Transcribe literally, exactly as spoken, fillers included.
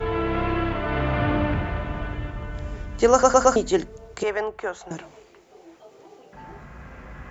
телохранитель кевин костнер.